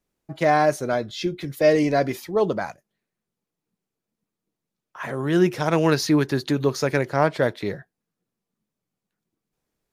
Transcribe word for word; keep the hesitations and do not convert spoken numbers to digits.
podcast and I'd shoot confetti and I'd be thrilled about it. I really kind of want to see what this dude looks like in a contract year.